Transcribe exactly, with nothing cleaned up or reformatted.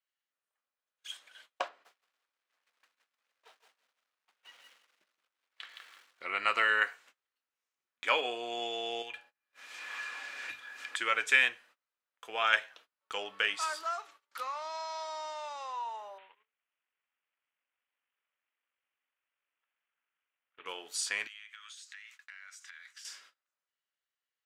Got another gold. Two out of ten. Kawhi, gold base. I love gold. Good old San Diego State Aztecs.